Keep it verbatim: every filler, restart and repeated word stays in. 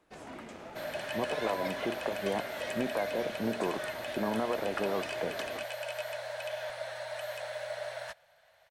No parlaven circassià, ni tàtar ni turc, sinó una barreja dels tres.